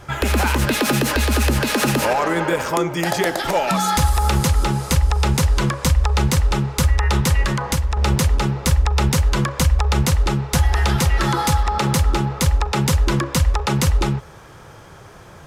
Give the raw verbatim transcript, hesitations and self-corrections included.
آرون دهخان دی جی پاس.